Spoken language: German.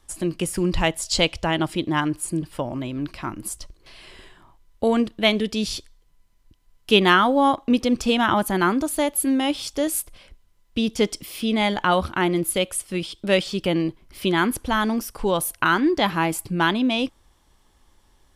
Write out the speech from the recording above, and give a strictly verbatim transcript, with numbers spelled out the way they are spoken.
einen Gesundheitscheck deiner Finanzen vornehmen kannst. Und wenn du dich genauer mit dem Thema auseinandersetzen möchtest, bietet Finel auch einen sechswöchigen Finanzplanungskurs an, der heißt Moneymaker.